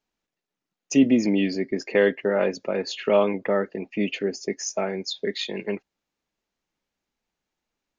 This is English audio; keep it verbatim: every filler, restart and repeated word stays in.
Seebe's music is characterized by a strong dark and futuristic science fiction influence.